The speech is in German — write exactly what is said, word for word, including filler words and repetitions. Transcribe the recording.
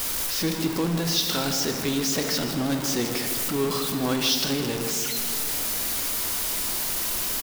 führt die Bundesstraße B sechsundneunzig durch Neustrelitz.